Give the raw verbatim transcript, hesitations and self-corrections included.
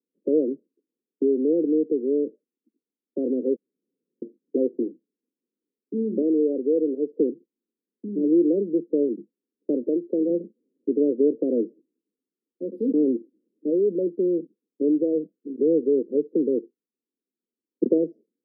Swayam, you made me to go for my high school life now. Mm. When we are there in high school, mm. uh, we learned this poem. For tenth standard, it was there for us. Okay. And I would like to enjoy those days, high school days, because